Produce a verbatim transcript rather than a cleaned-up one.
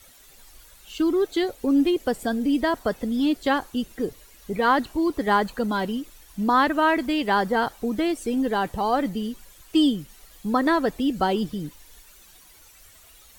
शुरू च उं'दी पसंदीदा पत्नियें चा इक राजपूत राजकमारी, मारवाड़ दे राजा उदय सिंह राठौर दी धीऽ मनावती बाई ही।